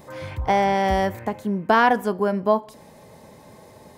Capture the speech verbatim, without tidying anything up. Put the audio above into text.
w takim bardzo głębokim